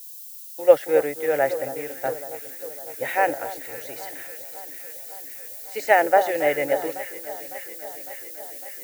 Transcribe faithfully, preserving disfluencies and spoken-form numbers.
Ulos vyöryi työläisten virta ja hän astuu sisään. Sisään väsyneiden ja tus...